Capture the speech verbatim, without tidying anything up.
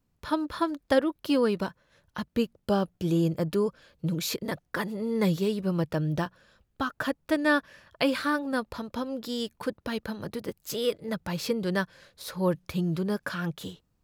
ꯐꯝꯐꯝ ꯇꯔꯨꯛꯀꯤ ꯑꯣꯏꯕ ꯑꯄꯤꯛꯄ ꯄ꯭ꯂꯦꯟ ꯑꯗꯨ ꯅꯨꯡꯁꯤꯠꯅ ꯀꯟꯅ ꯌꯩꯕ ꯃꯇꯝꯗ ꯄꯥꯈꯠꯇꯅ ꯑꯩꯍꯥꯛꯅ ꯐꯝꯐꯝꯒꯤ ꯈꯨꯠ ꯄꯥꯏꯐꯝ ꯑꯗꯨꯗ ꯆꯦꯠꯅ ꯄꯥꯏꯁꯤꯟꯗꯨꯅ ꯁꯣꯔ ꯊꯤꯡꯗꯨꯅ ꯈꯥꯡꯈꯤ ꯫